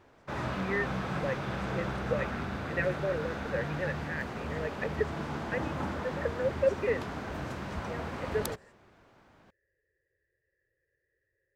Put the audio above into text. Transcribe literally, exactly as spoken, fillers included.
Years, like, it's like, and now he's going to lunch with her. He then attacked me, and you're like, I just, I need, this has no focus. You know, it doesn't